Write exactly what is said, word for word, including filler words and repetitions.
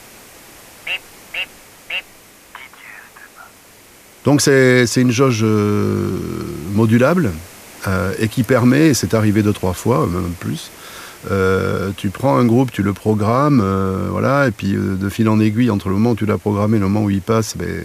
Donc c'est, c'est une jauge euh, modulable euh, et qui permet, et c'est arrivé deux, trois fois, même plus, euh, tu prends un groupe, tu le programmes, euh, voilà, et puis euh, de fil en aiguille, entre le moment où tu l'as programmé et le moment où il passe, ben,